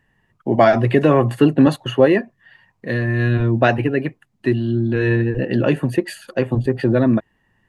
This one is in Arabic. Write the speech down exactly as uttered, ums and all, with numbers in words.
وبعد كده فضلت ماسكه شويه. آه، وبعد كده جبت ال- الايفون ستة. ايفون ستة ده لما